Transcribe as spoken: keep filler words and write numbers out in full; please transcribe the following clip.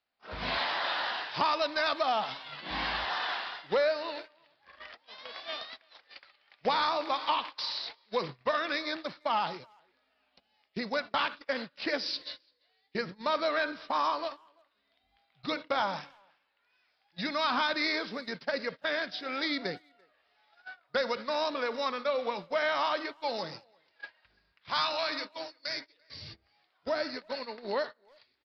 Holler never. Well, while the ox was burning in the fire, he went back and kissed his mother and father goodbye. You know how it is when you tell your parents you're leaving. They would normally want to know, well, where are you going? How are you going to make it? Where are you going to work?